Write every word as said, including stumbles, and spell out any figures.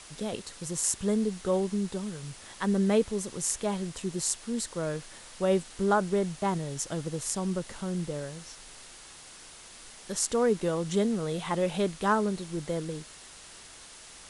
The gate was a splendid golden dome, and the maples that were scattered through the spruce grove waved blood-red banners over the sombre cone-bearers. The Story Girl generally had her head garlanded with their leaf.